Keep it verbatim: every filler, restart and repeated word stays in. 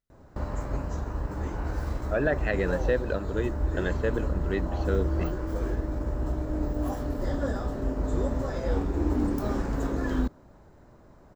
اقول لك حاجه، انا سايب الاندرويد انا سايب الاندرويد بسبب ايه؟